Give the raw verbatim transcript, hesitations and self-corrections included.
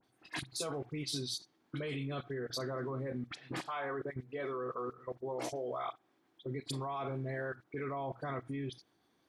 several pieces mating up here, so I got to go ahead and tie everything together or it'll blow a hole out. So get some rod in there, get it all kind of fused